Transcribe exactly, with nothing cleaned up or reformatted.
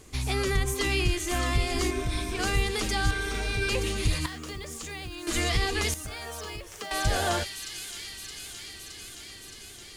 And that's the reason you're in the dark. I've been a stranger ever since we fell.